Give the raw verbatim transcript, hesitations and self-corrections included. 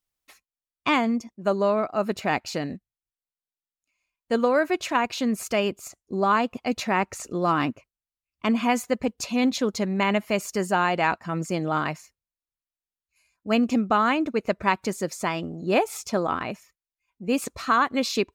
and the law of attraction. The law of attraction states like attracts like and has the potential to manifest desired outcomes in life. When combined with the practice of saying yes to life, this partnership